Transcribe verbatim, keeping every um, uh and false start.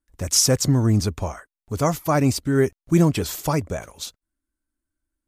that sets Marines apart. With our fighting spirit, we don't just fight battles.